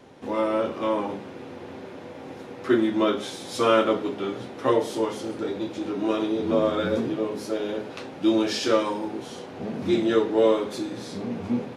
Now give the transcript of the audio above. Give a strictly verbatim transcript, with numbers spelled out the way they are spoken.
Why um, pretty much signed up with the pro sources. They get you the money and all that, you know what I'm saying? Doing shows, mm-hmm. getting your royalties. Mm-hmm.